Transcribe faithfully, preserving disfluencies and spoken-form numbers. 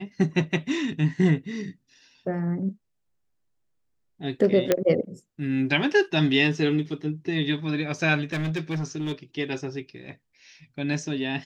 Ay, ¿tú qué Ok. prefieres? Mm, realmente también ser omnipotente, yo podría, o sea, literalmente puedes hacer lo que quieras, así que con eso ya.